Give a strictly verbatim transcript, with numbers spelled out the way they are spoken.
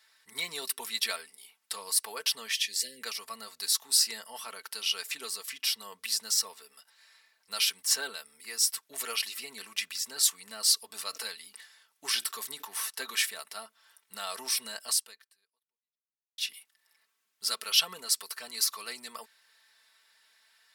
Nie nieodpowiedzialni to społeczność zaangażowana w dyskusję o charakterze filozoficzno-biznesowym. Naszym celem jest uwrażliwienie ludzi biznesu i nas, obywateli, użytkowników tego świata, na różne aspekty. Zapraszamy na spotkanie z kolejnym